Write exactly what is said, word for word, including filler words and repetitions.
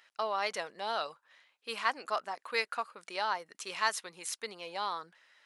Oh, I don't know. He hadn't got that queer cock of the eye that he has when he's spinning a yarn.